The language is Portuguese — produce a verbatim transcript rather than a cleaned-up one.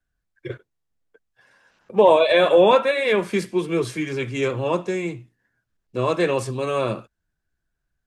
Bom, é, ontem eu fiz para os meus filhos aqui. Ontem, não, ontem não, semana.